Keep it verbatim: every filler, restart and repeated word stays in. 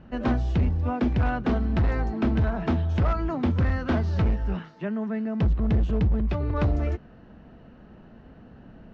Pedacito a cada nena, solo un pedacito. Ya no vengamos con esos cuentos, mami.